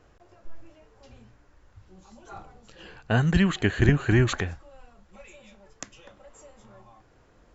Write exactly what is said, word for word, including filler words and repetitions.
андрюшка хрю хрюшка